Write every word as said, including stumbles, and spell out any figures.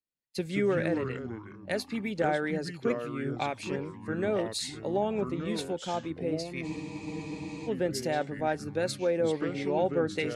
To view or edit it. S P B Diary has a quick view option for notes, along with a useful copy-paste feature. Events tab provides the best way to overview all birthdays